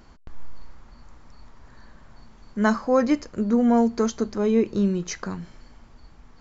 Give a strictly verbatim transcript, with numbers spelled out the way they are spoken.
находит думал то что твое имечко